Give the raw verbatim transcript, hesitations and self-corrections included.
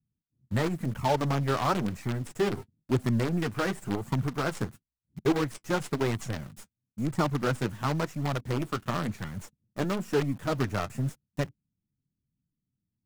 Now you can call them on your auto insurance too, with the Name Your Price tool from Progressive. It works just the way it sounds. You tell Progressive how much you want to pay for car insurance, and they'll show you coverage options that